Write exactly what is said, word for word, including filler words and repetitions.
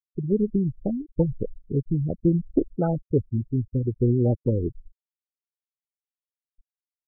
it would have been far better if he had been put last Christmas instead of being left over.